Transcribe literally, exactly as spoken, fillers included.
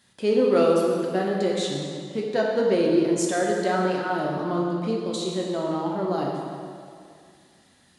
Kate arose with the benediction, picked up the baby, and started down the aisle among the people she had known all her life.